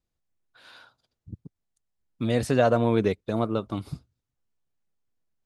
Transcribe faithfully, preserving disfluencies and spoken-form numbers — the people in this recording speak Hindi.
मेरे से ज्यादा मूवी देखते हो मतलब तुम।